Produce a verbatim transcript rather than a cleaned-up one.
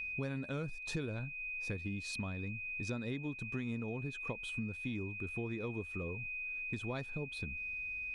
"When an earth-tiller," said he, smiling, "is unable to bring in all his crops from the field before the overflow, his wife helps him.